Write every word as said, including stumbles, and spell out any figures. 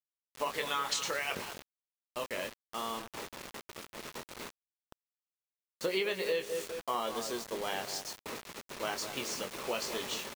Fucking Nox trap. Okay. Um. So even if uh, this is the last last piece of questage